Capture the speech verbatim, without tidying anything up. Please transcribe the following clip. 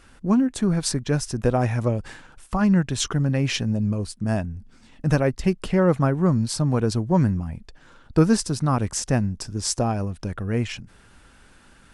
One or two have suggested that I have a finer discrimination than most men, and that I take care of my room somewhat as a woman might, though this does not extend to the style of decoration.